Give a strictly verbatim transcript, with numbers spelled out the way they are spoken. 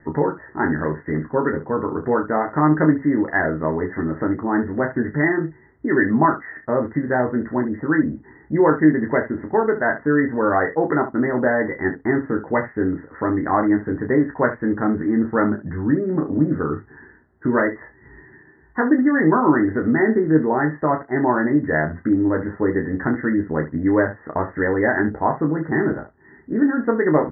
Report. I'm your host, James Corbett of Corbett Report dot com, coming to you, as always, from the sunny climes of Western Japan, here in March of two thousand twenty-three. You are tuned to Questions for Corbett, that series where I open up the mailbag and answer questions from the audience, and today's question comes in from Dreamweaver, who writes, have been hearing murmurings of mandated livestock mRNA jabs being legislated in countries like the U S, Australia, and possibly Canada. Even heard something about